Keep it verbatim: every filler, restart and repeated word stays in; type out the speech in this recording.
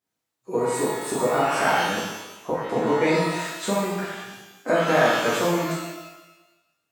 โอ้สุขสุขภาพขาเนี่ยผมผมก็เป็นช่วงตั้งแต่แต่ช่วง